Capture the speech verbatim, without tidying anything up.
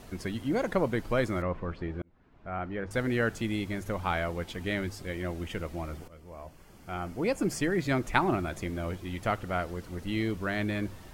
And so you, you had a couple big plays in that oh four season. Um, you had a seventy yard T D against Ohio, which again was, you know, we should have won as, as well. Um, we had some serious young talent on that team, though. You talked about with with you, Brandon,